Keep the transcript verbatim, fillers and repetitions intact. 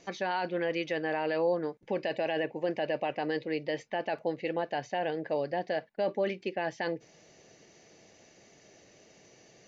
Marșa Adunării Generale O N U. Purtătoarea de cuvânt a Departamentului de Stat a confirmat aseară încă o dată că politica sancțiunilor